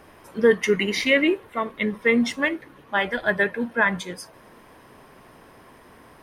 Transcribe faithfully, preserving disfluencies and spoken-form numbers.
the judiciary from infringement by the other two branches.